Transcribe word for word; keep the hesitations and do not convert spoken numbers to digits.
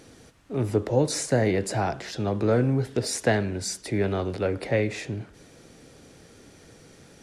The pods stay attached and are blown with the stems to another location.